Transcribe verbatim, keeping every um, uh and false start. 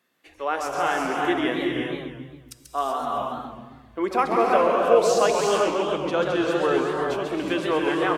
the last time with Gideon, um, and we talked about the whole cycle of the book of Judges where the children of Israel, they're now